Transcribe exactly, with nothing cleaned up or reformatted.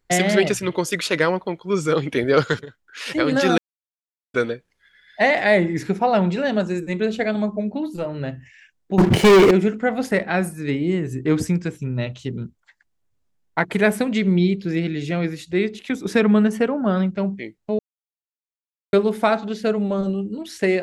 Simplesmente É, assim, não consigo chegar a uma conclusão, entendeu? É sim, um não. dilema, né? É, é isso que eu falo, é um dilema, às vezes nem precisa chegar numa conclusão, né? Porque eu juro pra você, às vezes eu sinto assim, né, que a criação de mitos e religião existe desde que o ser humano é ser humano. Então, Sim. pelo fato do ser humano não ser